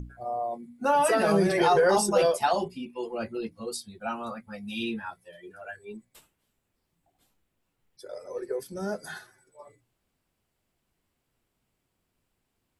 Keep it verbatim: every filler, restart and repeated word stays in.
Um, no, I know. I mean, I'll, I'll like tell people who are like really close to me, but I don't want like my name out there. You know what I mean? So I don't know where to go from that.